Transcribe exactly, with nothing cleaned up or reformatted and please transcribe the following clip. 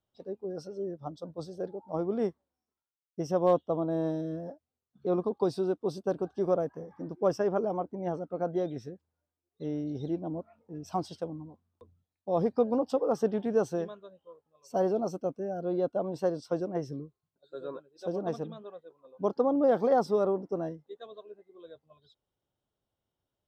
সেটাই কৈ আছে যে ফাংচন পঁচিছ তাৰিখত নহয় বুলি হিচাপত তাৰমানে এওঁলোকক কৈছোঁ যে পঁচিছ তাৰিখত কি কৰাইতে কিন্তু পইচা ইফালে আমাৰ তিনি হাজাৰ টকা দিয়া গৈছে এই হেৰি নামত এই সাউন্ড সিস্টেমৰ নামত অ শিক্ষক গুণোৎসৱত আছে ডিউটিত আছে চাৰিজন আছে তাতে আৰু ইয়াতে আমি চাৰি ছয়জন আহিছিলোঁ ছয়জন আহিছিলোঁ বৰ্তমান মই একলাই আছোঁ আৰু তো নাই